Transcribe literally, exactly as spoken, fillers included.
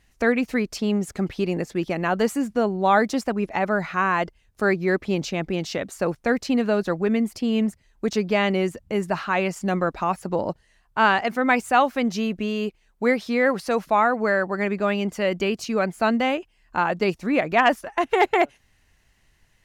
thirty-three teams competing this weekend. Now, this is the largest that we've ever had for a European Championship. So thirteen of those are women's teams, which again is is the highest number possible. Uh, and for myself and G B, we're here so far where we're going to be going into day two on Sunday, uh, day three, I guess.